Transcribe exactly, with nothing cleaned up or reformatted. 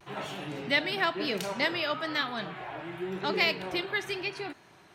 Let me help you. Let me open that one. Okay, Tim Christine, get you a